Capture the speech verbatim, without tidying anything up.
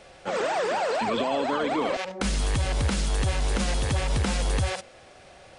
It was all very good.